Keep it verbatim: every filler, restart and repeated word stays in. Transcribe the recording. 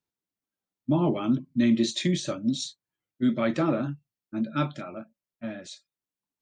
Marwan named his two sons Ubaydallah and Abdallah heirs.